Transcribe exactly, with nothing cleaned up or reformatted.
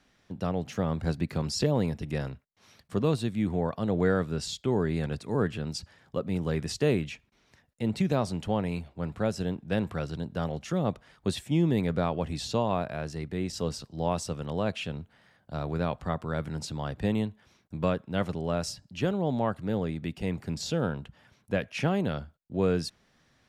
Donald Trump has become salient again. For those of you who are unaware of this story and its origins, let me lay the stage. In two thousand twenty, when President, then President Donald Trump was fuming about what he saw as a baseless loss of an election, uh, without proper evidence in my opinion, but nevertheless, General Mark Milley became concerned that China was